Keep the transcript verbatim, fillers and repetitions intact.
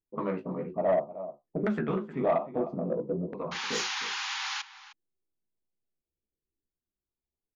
考える人もいるから、果たしてどっちがフォースなんだろうと思うことがあって、